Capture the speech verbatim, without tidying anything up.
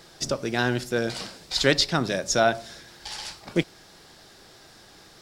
Stop the game if the stretch comes out. So